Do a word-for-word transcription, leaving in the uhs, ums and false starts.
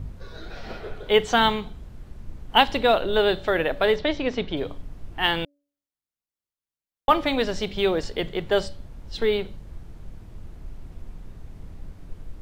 It's um, I have to go a little bit further there, but it's basically a C P U. And one thing with a C P U is it, it does three